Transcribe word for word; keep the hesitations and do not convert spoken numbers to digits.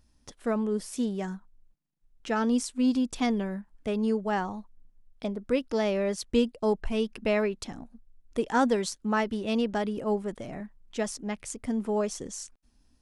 from Lucia. Johnny's reedy tenor they knew well, and the bricklayer's big opaque baritone. The others might be anybody over there, just Mexican voices.